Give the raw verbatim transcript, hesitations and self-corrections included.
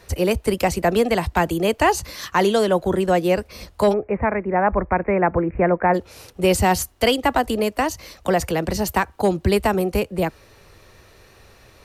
eléctricas y también de las patinetas, al hilo de lo ocurrido ayer con esa retirada por parte de la policía local de esas treinta patinetas con las que la empresa está completamente de acuerdo.